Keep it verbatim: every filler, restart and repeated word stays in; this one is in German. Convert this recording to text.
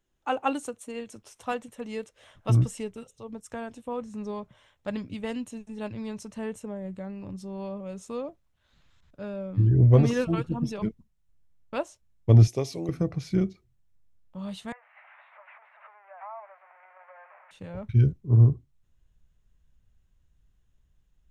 all, alles erzählt, so total detailliert, was Mhm. passiert ist. So mit Skyline T V, die sind so bei dem Event, sind die dann irgendwie ins Hotelzimmer gegangen und so, weißt du? Ähm, Und wann ist das prominente Leute ungefähr haben sie auch. passiert? Was? Wann ist das ungefähr passiert? Oh, ich weiß nicht. Ja. Okay. Aha.